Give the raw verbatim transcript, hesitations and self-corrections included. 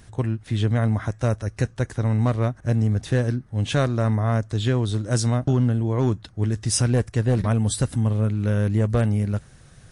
كل في جميع المحطات أكدت أكثر من مرة أني متفائل، وإن شاء الله مع تجاوز الأزمة تكون الوعود والاتصالات كذلك مع المستثمر الياباني